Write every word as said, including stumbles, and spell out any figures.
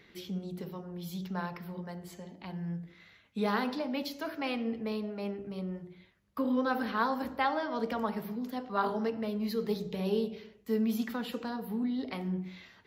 Genieten van muziek maken voor mensen. En ja, een klein beetje toch mijn, mijn, mijn, mijn corona-verhaal vertellen. Wat ik allemaal gevoeld heb. Waarom ik mij nu zo dichtbij de muziek van Chopin voel. En